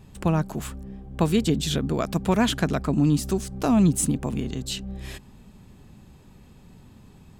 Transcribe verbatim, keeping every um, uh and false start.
Polaków. Powiedzieć, że była to porażka dla komunistów, to nic nie powiedzieć.